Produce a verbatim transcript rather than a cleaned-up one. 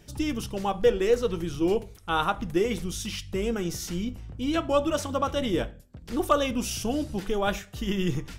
como a beleza do visor, a rapidez do sistema em si e a boa duração da bateria. Não falei do som porque eu acho que